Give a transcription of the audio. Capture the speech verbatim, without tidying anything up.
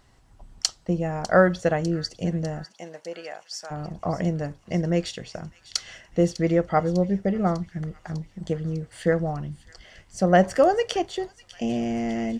the uh, herbs that I used in the in the video, so or in the in the mixture. So this video probably will be pretty long. I'm, I'm giving you fair warning. So let's go in the kitchen and